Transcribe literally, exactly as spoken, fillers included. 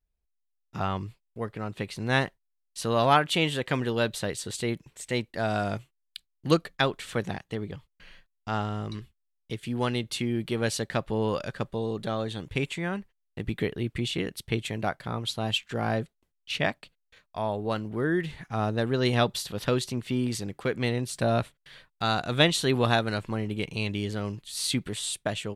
Um, working on fixing that. So a lot of changes are coming to the website. So stay, stay, uh, look out for that. There we go. Um, if you wanted to give us a couple, a couple dollars on Patreon, it'd be greatly appreciated. It's patreon.com slash drive check. All one word. Uh, that really helps with hosting fees and equipment and stuff. Uh, eventually we'll have enough money to get Andy his own super special